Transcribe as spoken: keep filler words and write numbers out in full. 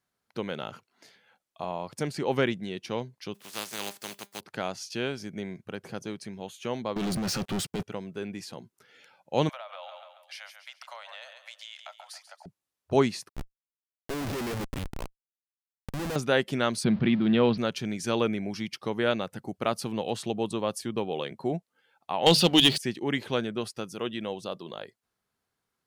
domenách. A chcem si overiť niečo, čo tu zaznelo v tomto podcaste s jedným predchádzajúcim hosťom. Bavili sme sa tu s Petrom Dendisom. On vravel, že v Bitcoine vidí akúsi takú poistku. Na zdajky nám sem prídu neoznačení zelení mužičkovia na takú pracovno-oslobodzovaciu dovolenku a on sa bude chcieť urýchlene dostať s rodinou za Dunaj.